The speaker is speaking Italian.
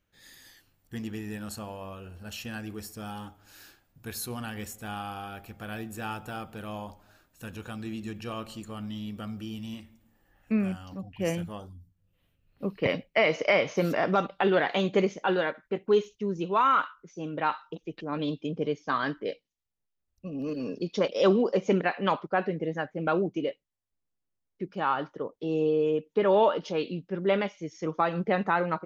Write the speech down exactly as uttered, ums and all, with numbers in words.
Quindi vedete, non so, la scena di questa persona che sta, che è paralizzata, però sta giocando ai videogiochi con i bambini, Mm, eh, con questa ok. cosa. Ok, eh, s- eh, sembra- vabbè, allora, è interess- allora, per questi usi qua sembra effettivamente interessante. Mm, cioè, è u- e sembra, no, più che altro interessante, sembra utile, più che altro. E, però, cioè, il problema è se, se lo fa impiantare una